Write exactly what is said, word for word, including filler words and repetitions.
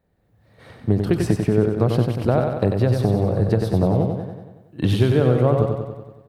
Mais le truc, c'est que dans ce chapitre-là, elle dit à son, elle dit à son daron, je vais rejoindre